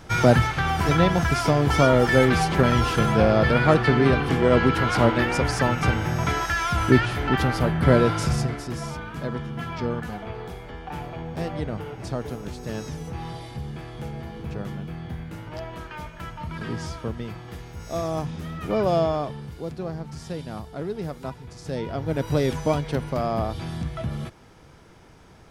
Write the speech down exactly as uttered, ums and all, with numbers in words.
but the name of the songs are very strange, and uh, they're hard to read and figure out which ones are names of songs and which which ones are credits, since it's everything in German. And you know, it's hard to understand German. At least for me. Uh, well, uh, what do I have to say now? I really have nothing to say. I'm gonna play a bunch of uh,